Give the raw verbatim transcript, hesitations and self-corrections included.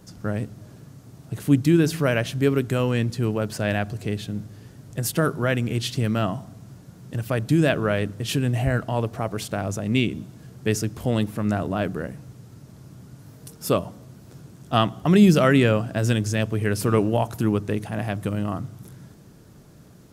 right? Like if we do this right, I should be able to go into a website application and start writing H T M L. And if I do that right, it should inherit all the proper styles I need, basically pulling from that library. So um, I'm going to use Rdio as an example here to sort of walk through what they kind of have going on.